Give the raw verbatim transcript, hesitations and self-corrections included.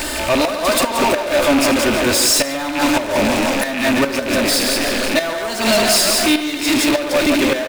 I'd like to talk about the concept of the sound problem and, and resonance. Now, resonance is, if you like to think about